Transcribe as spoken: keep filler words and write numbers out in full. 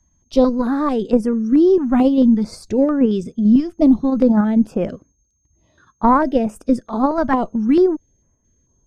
July is rewriting the stories you've been holding on to. August is all about re-